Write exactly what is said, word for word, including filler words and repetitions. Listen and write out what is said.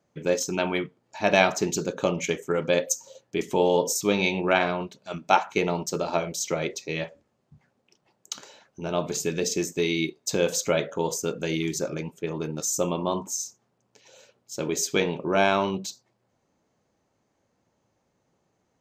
this, and then we head out into the country for a bit before swinging round and back in onto the home straight here. And then obviously this is the turf straight course that they use at Lingfield in the summer months. So we swing round